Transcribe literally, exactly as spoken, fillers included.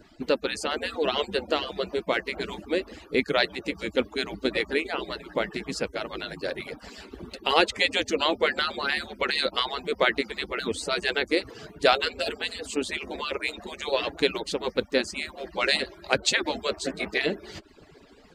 जनता परेशान है और आम जनता आम आदमी पार्टी के रूप में एक राजनीतिक विकल्प के रूप में देख रही है, आम आदमी पार्टी की सरकार बनाने जा रही है। आज के जो चुनाव परिणाम आए वो बड़े आम आदमी पार्टी के लिए बड़े उत्साहजनक है। जालंधर में सुशील कुमार रिंकू जो आपके लोकसभा प्रत्याशी है वो बड़े अच्छे बहुमत से जीते हैं।